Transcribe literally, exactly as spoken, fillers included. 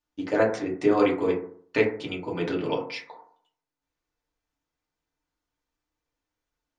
di carattere teorico e tecnico-metodologico.